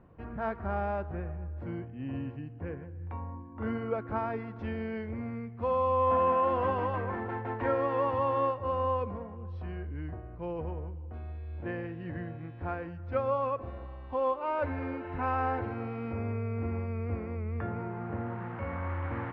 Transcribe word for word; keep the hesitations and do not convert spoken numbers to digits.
風ついてうわ海巡行今日も出港米雲海上保安官